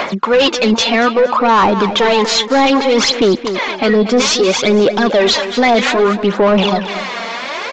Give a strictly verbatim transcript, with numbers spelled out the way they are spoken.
great and terrible cry, the giant sprang to his feet, and Odysseus and the others fled forward before him.